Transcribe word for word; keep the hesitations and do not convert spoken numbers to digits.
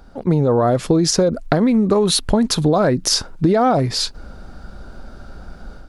I don't mean the rifle, he said. I mean those points of lights. The eyes.